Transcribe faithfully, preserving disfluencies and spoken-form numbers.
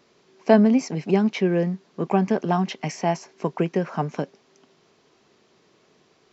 families with young children were granted lounge access for greater comfort